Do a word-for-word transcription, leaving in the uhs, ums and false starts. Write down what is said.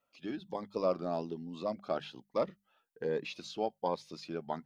döviz bankalardan aldığımız zam karşılıklar e, işte swap vasıtasıyla bank